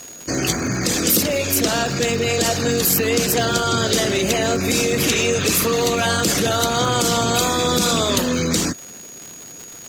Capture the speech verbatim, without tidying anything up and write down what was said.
TikTok, baby, let music's on. Let me help you heal before I'm gone.